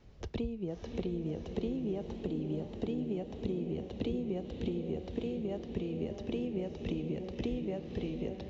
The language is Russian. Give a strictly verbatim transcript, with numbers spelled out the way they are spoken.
Привет, привет, привет, привет, привет, привет, привет, привет, привет, привет, привет, привет, привет, привет, привет.